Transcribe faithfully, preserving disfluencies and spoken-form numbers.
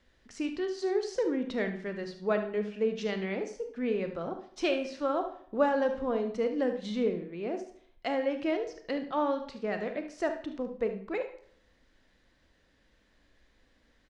She deserves some return for this wonderfully generous, agreeable, tasteful, well-appointed, luxurious, elegant, and altogether acceptable banquet.